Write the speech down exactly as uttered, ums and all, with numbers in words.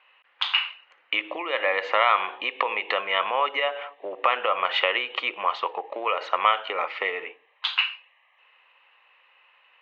Ikulu ya Dar es Salaam ipo mita mia moja upande wa mashariki mwa soko kuu la samaki la Feri.